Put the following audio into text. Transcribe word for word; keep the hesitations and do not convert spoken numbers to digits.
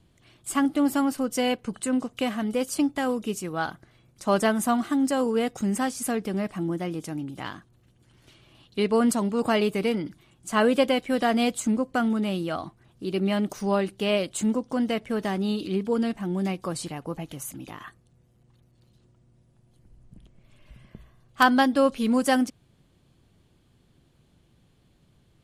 상둥성 소재 북중국해 함대 칭다오 기지와 저장성 항저우의 군사시설 등을 방문할 예정입니다. 일본 정부 관리들은 자위대 대표단의 중국 방문에 이어 이르면 구월께 중국군 대표단이 일본을 방문할 것이라고 밝혔습니다. 한반도 비무장